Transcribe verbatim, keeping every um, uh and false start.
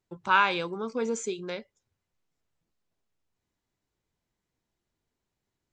pai, alguma coisa assim, né?